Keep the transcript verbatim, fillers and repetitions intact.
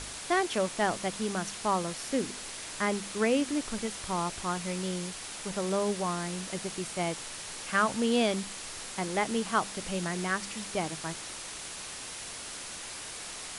Sancho felt that he must follow suit, and gravely put his paw upon her knee with a low whine, as if he said, "Count me in, and let me help to pay my master's debt if I